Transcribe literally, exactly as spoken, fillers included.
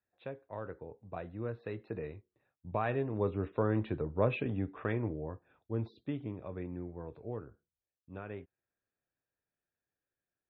Check article by U S A Today, Biden was referring to the Russia-Ukraine war when speaking of a new world order, not a